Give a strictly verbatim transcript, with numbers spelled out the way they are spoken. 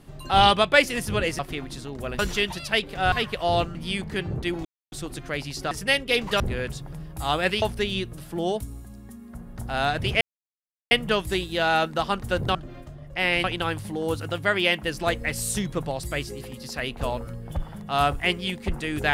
Uh, but basically, this is what it is up here, which is all well and dungeon. To take uh, take it on, you can do all sorts of crazy stuff. It's an end game done good. Um, at the end of the floor, uh, at the end of the uh, the hunt, the and ninety-nine floors. At the very end, there's like a super boss basically for you to take on, um, and you can do that.